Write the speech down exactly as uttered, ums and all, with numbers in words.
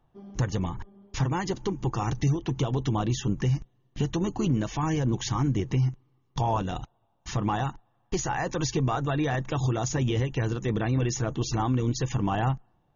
तर्जमा, फरमाया जब तुम पुकारते हो तो क्या वो तुम्हारी सुनते हैं या तुम्हें कोई नफा या नुकसान देते हैं? क़ौला, फरमाया इस आयत और इसके बाद वाली आयत का खुलासा यह है कि हजरत इब्राहीम अलैहिस्सलातु वस्सलाम ने उनसे फरमाया